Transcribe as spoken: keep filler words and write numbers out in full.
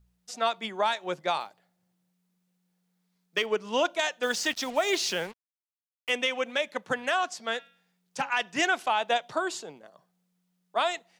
must not be right with God. They would look at their situation and they would make a pronouncement to identify that person now, right?